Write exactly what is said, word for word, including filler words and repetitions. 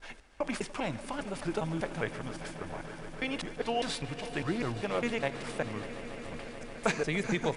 Probably it's playing five of the move away from us. We need to all listen to what they really are going to really like. So youth people